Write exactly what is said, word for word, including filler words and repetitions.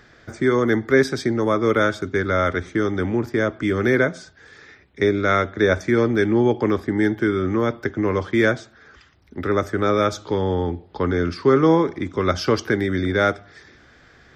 Nació en empresas innovadoras de la región de Murcia, pioneras en la creación de nuevo conocimiento y de nuevas tecnologías relacionadas con, con el suelo y con la sostenibilidad.